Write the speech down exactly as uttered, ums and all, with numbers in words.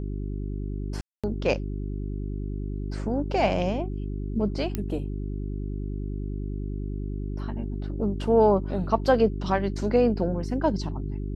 두 개. 두 개? 뭐지? 두 개. 다리가 저, 저 응. 갑자기 다리 두 개인 동물 생각이 잘 안 나요.